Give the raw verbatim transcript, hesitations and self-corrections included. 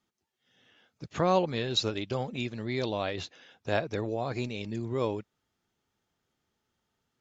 The problem is that they don't even realize that they're walking a new road.